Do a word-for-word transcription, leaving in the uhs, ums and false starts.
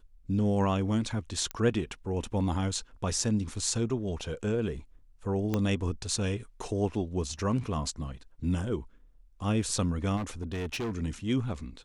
nor I won't have discredit brought upon the house by sending for soda water early, for all the neighbourhood to say Caudle was drunk last night. No, I've some regard for the dear children if you haven't.